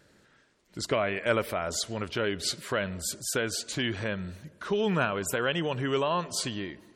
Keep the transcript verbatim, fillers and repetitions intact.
This guy, Eliphaz, one of Job's friends, says to him, "Call now, is there anyone who will answer you?"